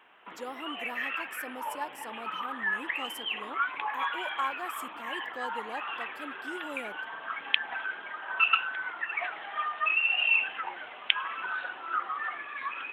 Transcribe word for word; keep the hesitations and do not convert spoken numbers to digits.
जँ हम ग्राहकक समस्याक समाधान नहि कऽ सकलहुँ आ ओ आगाँ शिकायत कऽ देलक तखन की होयत?